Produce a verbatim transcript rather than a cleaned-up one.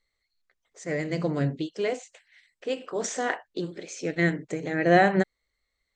Se vende como en picles. Qué cosa impresionante, la verdad.